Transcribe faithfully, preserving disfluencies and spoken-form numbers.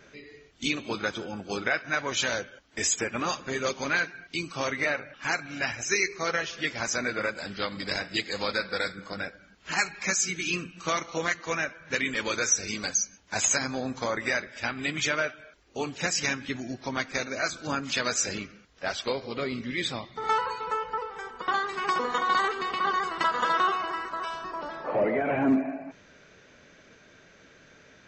این قدرت و اون قدرت نباشد، استغنا پیدا کند. این کارگر هر لحظه کارش یک حسنه دارد انجام میدهد، یک عبادت دارد میکند. هر کسی به این کار کمک کند در این عبادت سهیم است. از سهم اون کارگر کم نمی شود. اون کسی هم که به او کمک کرده از او هم می شود سهیم. دستگاه خدا اینجوری ها. کارگر هم